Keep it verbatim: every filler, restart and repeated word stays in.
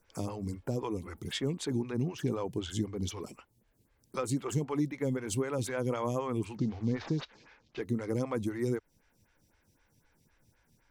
ha aumentado la represión, según denuncia la oposición venezolana. La situación política en Venezuela se ha agravado en los últimos meses, ya que una gran mayoría de